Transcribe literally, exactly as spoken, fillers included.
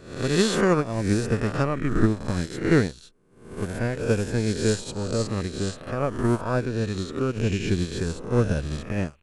But it is fairly obvious that they cannot be proved by experience. The fact that a thing exists or does not exist cannot prove either that it is good that it should exist or that it is bad.